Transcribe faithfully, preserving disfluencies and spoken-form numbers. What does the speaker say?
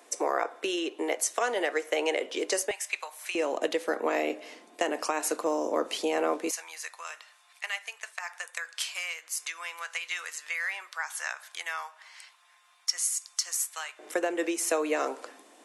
it's more upbeat and it's fun and everything, and it, it just makes people feel a different way than a classical or piano piece of music would. And I think the fact that they're kids doing what they do is very impressive, you know, to, to like, for them to be so young.